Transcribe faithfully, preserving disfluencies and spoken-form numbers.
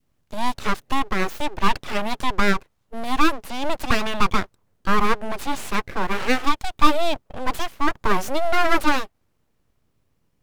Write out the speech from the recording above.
एक हफ्ते बासी ब्रेड खाने के बाद मेरा जी मिचलाने लगा और अब मुझे शक हो रहा है कि कहीं मुझे फूड पॉइजनिंग ना हो जाए।